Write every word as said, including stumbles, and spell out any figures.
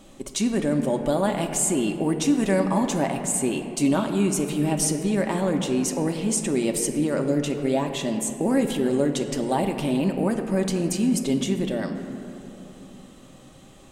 With Juvederm Volbella X C or Juvederm Ultra X C, do not use if you have severe allergies or a history of severe allergic reactions, or if you're allergic to lidocaine or the proteins used in Juvederm.